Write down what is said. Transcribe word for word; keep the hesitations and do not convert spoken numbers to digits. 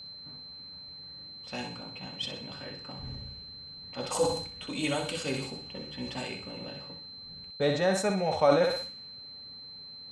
سعی میکنم که همیشه از اینا خرید کنم. خب تو ایران که خیلی خوب نمیتونی تهیه کنی، ولی خب به جنس مخالف